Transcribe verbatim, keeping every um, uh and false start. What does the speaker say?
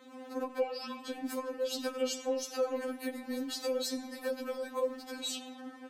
Propòsits, informes de resposta a requeriments de la Sindicatura de Comptes.